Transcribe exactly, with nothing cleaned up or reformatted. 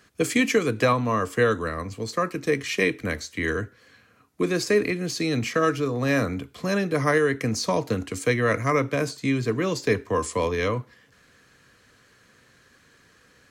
The future of the Del Mar Fairgrounds will start to take shape next year, with the state agency in charge of the land planning to hire a consultant to figure out how to best use a real estate portfolio